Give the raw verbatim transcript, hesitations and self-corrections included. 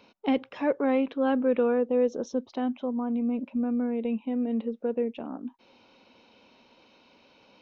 At Cartwright, Labrador, there is a substantial monument commemorating him and his brother John.